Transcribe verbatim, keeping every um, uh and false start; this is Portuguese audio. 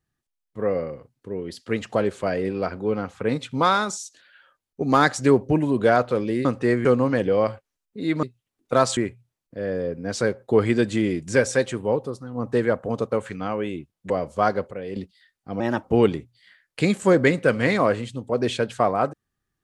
para o Sprint Qualify, ele largou na frente, mas o Max deu o pulo do gato ali, manteve o nome melhor e traço é, nessa corrida de dezessete voltas, né, manteve a ponta até o final e deu a vaga para ele amanhã na pole. Quem foi bem também, ó, a gente não pode deixar de falar